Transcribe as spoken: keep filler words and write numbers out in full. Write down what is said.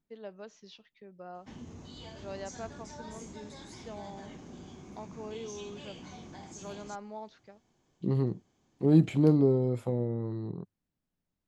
Et là-bas, c'est sûr que bah, genre, il n'y a pas forcément de soucis en, en Corée ou au Japon. Genre, il y en a moins en tout cas. Mhm. Oui, puis même, euh, enfin,